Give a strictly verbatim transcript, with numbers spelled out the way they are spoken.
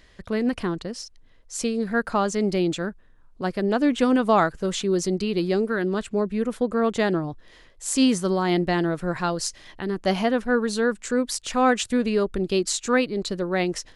exclaimed the Countess, seeing her cause in danger. Like another Joan of Arc, though she was indeed a younger and much more beautiful girl general, seized the lion banner of her house, and at the head of her reserve troops charged through the open gate straight into the ranks